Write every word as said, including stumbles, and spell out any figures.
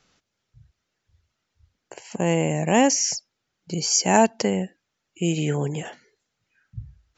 фрс десятое июня